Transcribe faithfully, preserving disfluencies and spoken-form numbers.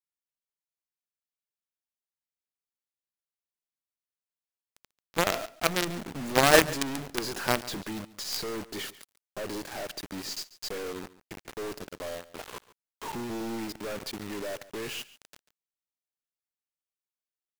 Well, I mean, why do, does it have to be so diff- why does it have to be so important about who is granting you that wish?